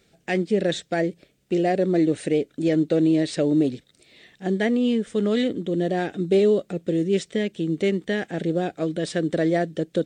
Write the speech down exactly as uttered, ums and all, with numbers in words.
Àngel Raspall, Pilar Mallofré i Antònia Saumell. En Dani Fonoll donarà veu al periodista que intenta arribar al desentrellat de tot